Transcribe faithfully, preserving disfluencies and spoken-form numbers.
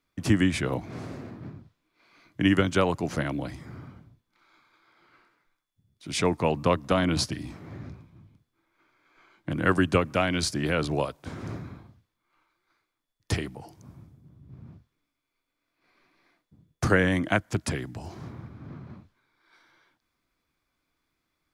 T V show, an evangelical family. It's a show called Duck Dynasty. And every Duck Dynasty has what? Table. Praying at the table.